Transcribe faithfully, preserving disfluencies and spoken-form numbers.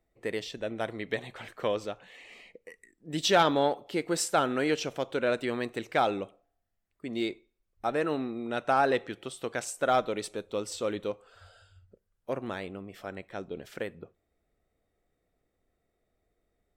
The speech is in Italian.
riesce ad andarmi bene qualcosa. Diciamo che quest'anno io ci ho fatto relativamente il callo, quindi avere un Natale piuttosto castrato rispetto al solito ormai non mi fa né caldo né freddo.